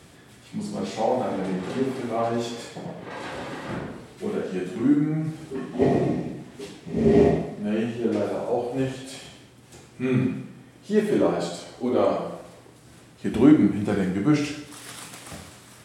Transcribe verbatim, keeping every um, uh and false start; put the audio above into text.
Ich muss mal schauen, haben wir den hier vielleicht oder hier drüben. Ne, hier leider auch nicht. Hm, hier vielleicht oder hier drüben hinter dem Gebüsch.